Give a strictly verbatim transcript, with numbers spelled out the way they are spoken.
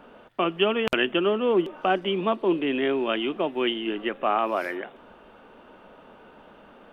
အော်ပြောလို့ရတယ်ကျွန်တော်တို့ပါတီမှတ်ပုံတင်တဲ့ဟိုကရွေးကောက်ပွဲကြီးရပါပါတယ်ဗျ